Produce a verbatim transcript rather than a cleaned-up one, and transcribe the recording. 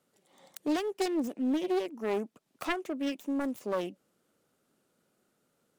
Lincoln's Media Group contributes monthly.